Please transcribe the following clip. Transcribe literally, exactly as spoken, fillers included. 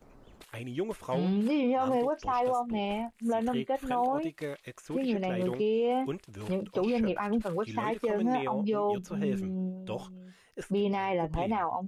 Eine junge Frau ví dụ như về website của ông nè, lên ông kết nối với người này người kia, những chủ doanh nghiệp ai cũng cần website hết trơn á, ông vô bê en i là thế nào ông